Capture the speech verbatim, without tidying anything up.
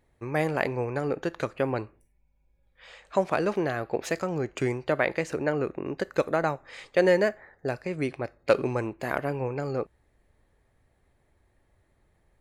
mang lại nguồn năng lượng tích cực cho mình. Không phải lúc nào cũng sẽ có người truyền cho bạn cái sự năng lượng tích cực đó đâu. Cho nên á, là cái việc mà tự mình tạo ra nguồn năng lượng